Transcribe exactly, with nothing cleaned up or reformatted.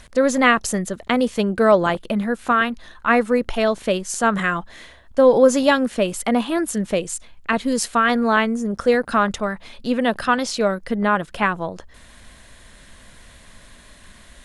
There was an absence of anything girl-like in her fine, ivory-pale face somehow, though it was a young face and a handsome face, at whose fine lines and clear contour even a connoisseur could not have cavilled.